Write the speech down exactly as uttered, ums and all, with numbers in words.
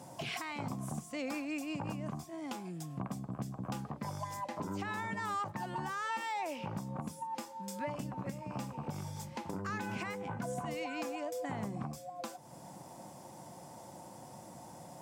can't see a thing. Turn off the lights, baby, I can't see a thing.